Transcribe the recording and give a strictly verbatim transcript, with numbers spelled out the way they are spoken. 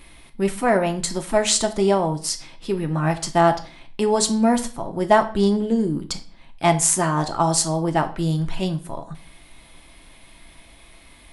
Referring to the first of the odes, he remarked that it was mirthful without being lewd, and sad also without being painful.